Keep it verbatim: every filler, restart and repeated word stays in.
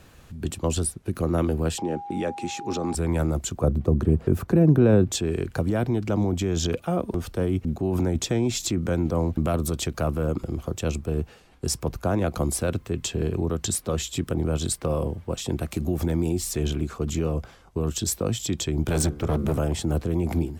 Być może wykonamy właśnie jakieś urządzenia na przykład do gry w kręgle, czy kawiarnie dla młodzieży, a w tej głównej części będą bardzo ciekawe chociażby spotkania, koncerty czy uroczystości, ponieważ jest to właśnie takie główne miejsce, jeżeli chodzi o uroczystości czy imprezy, które odbywają się na terenie gminy.